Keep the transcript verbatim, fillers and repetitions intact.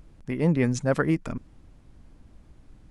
The Indians never eat them.